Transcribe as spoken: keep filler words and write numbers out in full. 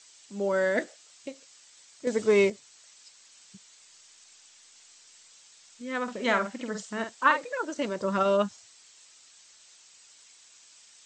more like, physically. Yeah, yeah, fifty percent. I think I have the same mental health.